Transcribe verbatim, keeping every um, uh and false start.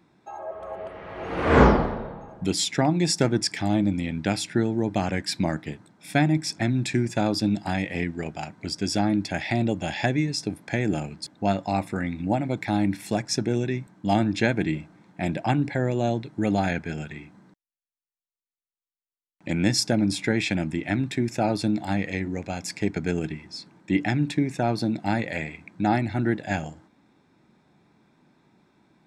The strongest of its kind in the industrial robotics market, Fanuc's M two thousand I A robot was designed to handle the heaviest of payloads while offering one-of-a-kind flexibility, longevity, and unparalleled reliability. In this demonstration of the M two thousand I A robot's capabilities, the M two thousand I A nine hundred L